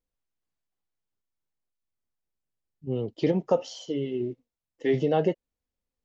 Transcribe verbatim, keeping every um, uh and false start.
음, 기름값이 들긴 하겠,